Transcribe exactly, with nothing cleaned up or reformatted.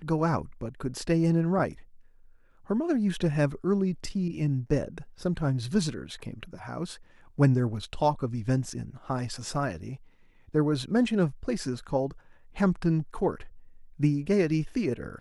go out, but could stay in and write. Her mother used to have early tea in bed. Sometimes visitors came to the house, when there was talk of events in high society. There was mention of places called Hampton Court, the Gaiety Theatre,